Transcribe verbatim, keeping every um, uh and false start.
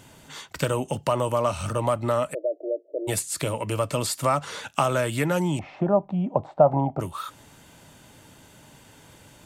kterou opanovala hromadná evakuace městského obyvatelstva, ale je na ní široký odstavný pruh.